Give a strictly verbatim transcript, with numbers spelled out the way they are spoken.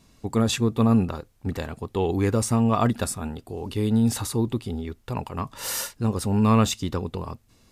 僕ら仕事なんだみたいなことを上田さんが有田さんにこう芸人誘う時に言ったのかな、なんかそんな話聞いたことがあっ